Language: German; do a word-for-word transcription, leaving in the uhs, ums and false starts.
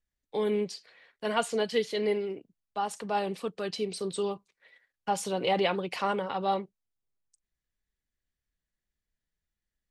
Und dann hast du natürlich in den Basketball und Footballteams und so hast du dann eher die Amerikaner, aber